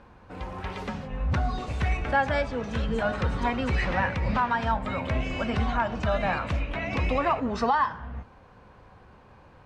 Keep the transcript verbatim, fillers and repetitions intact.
咱在一起，我第一个要求彩礼五十万，我爸妈养我不容易，我得给他一个交代啊。多多少？五十万？